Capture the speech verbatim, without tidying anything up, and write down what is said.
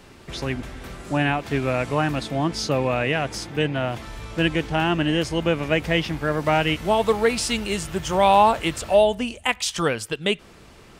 Actually went out to uh, Glamis once, so uh, yeah, it's been uh, been a good time, and it is a little bit of a vacation for everybody. While the racing is the draw, it's all the extras that make